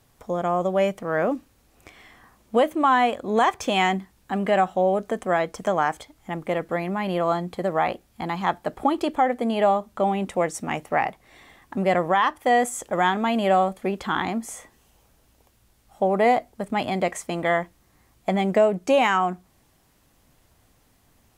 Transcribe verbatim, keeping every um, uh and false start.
pull it all the way through. With my left hand, I'm going to hold the thread to the left and I'm going to bring my needle in to the right, and I have the pointy part of the needle going towards my thread. I'm going to wrap this around my needle three times, hold it with my index finger, and then go down